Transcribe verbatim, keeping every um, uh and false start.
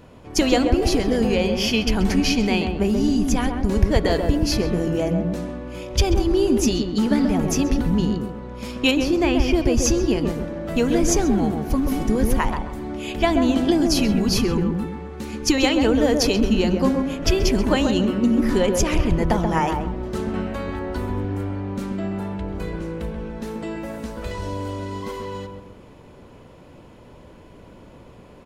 九阳冰雪乐园是长春市内唯一一家独特的冰雪乐园，占地面积一万两千平米，园区内设备新颖，游乐项目丰富多彩，让您乐趣无穷。九阳游乐全体员工真诚欢迎您和家人的到来。